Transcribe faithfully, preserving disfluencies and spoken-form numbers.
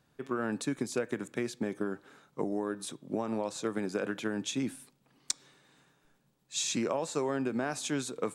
Draper earned two consecutive Pacemaker Awards, one while serving as editor-in-chief. She also earned a Master's of